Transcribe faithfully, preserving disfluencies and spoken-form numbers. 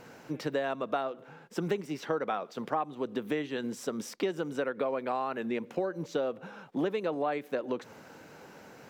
to them about some things he's heard about, some problems with divisions, some schisms that are going on, and the importance of living a life that looks